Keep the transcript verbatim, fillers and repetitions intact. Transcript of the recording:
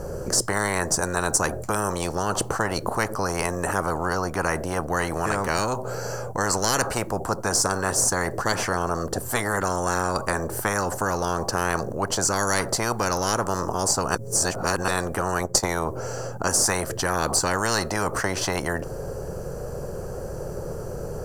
experience, and then it's like, boom, you launch pretty quickly and have a really good idea of where you want to yeah. go. Whereas a lot of people put this unnecessary pressure on them to figure it all out and fail for a long time, which is all right too, but a lot of them also end up going to a safe job. So I really do appreciate your